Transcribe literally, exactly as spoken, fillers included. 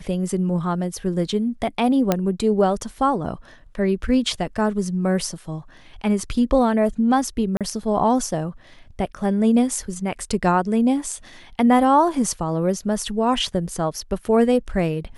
things in Muhammad's religion that anyone would do well to follow, for he preached that God was merciful, and his people on earth must be merciful also, that cleanliness was next to godliness, and that all his followers must wash themselves before they prayed,